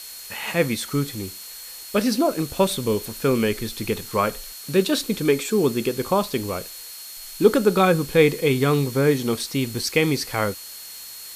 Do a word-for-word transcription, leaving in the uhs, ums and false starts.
heavy scrutiny. But it's not impossible for filmmakers to get it right. They just need to make sure they get the casting right. Look at the guy who played a young version of Steve Buscemi's character.